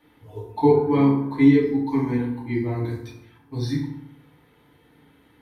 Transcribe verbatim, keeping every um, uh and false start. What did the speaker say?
ko bakwiye gukomera ku ibanga ati: "Uzi